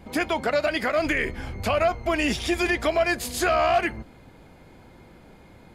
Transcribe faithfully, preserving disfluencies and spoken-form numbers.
手と体に絡んでタラップに引きずり込まれつつある。